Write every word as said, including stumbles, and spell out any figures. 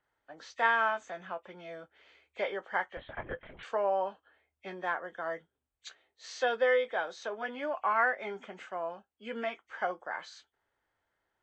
stats and helping you get your practice under control in that regard. So there you go. So when you are in control, you make progress.